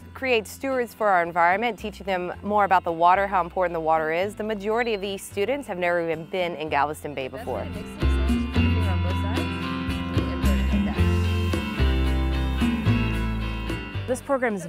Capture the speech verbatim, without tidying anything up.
create stewards for our environment, teaching them more about the water, how important the water is. The majority of these students have never even been in Galveston Bay before. This program is